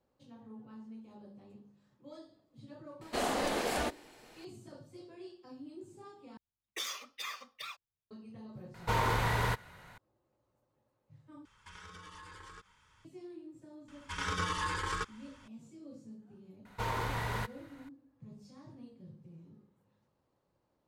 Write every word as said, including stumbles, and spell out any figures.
श्रील प्रभुपाद ने क्या बताया? वो श्रील प्रभुपाद की सबसे बड़ी अहिंसा क्या? गीता का प्रचार। कैसे अहिंसा हो सकती है? ये ऐसे हो सकती है अगर हम प्रचार नहीं करते हैं,